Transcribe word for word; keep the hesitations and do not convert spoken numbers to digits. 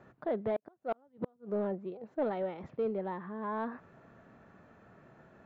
quite bad cause a lot of people also don't know what is it so like when I explain they like !huh!